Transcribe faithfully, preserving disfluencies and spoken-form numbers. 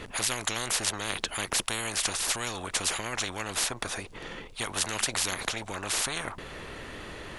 As our glances met, I experienced a thrill which was hardly one of sympathy, yet was not exactly one of fear.